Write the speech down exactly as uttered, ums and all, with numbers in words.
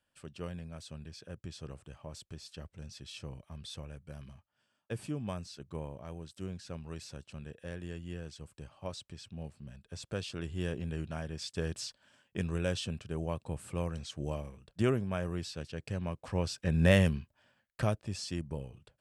for joining us on this episode of the Hospice Chaplaincy Show. I'm Sole Bema. A few months ago, I was doing some research on the earlier years of the hospice movement, especially here in the United States, in relation to the work of Florence Wald. During my research, I came across a name, Kathy Siebold.